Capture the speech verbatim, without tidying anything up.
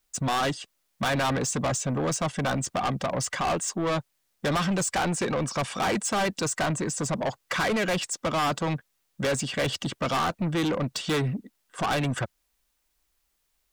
Das mache ich. Mein Name ist Sebastian Loser, Finanzbeamter aus Karlsruhe. Wir machen das Ganze in unserer Freizeit. Das Ganze ist deshalb auch keine Rechtsberatung. Wer sich rechtlich beraten will und hier vor allen Dingen